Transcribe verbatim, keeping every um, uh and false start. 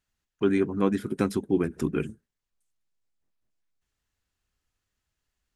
pues digamos, no disfrutan su juventud, ¿verdad?